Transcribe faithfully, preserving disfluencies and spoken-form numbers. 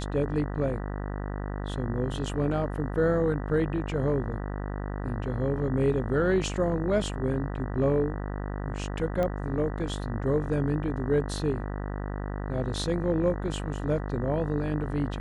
deadly plague. So Moses went out from Pharaoh and prayed to Jehovah. And Jehovah made a very strong west wind to blow, which took up the locusts and drove them into the Red Sea. Not a single locust was left in all the land of Egypt.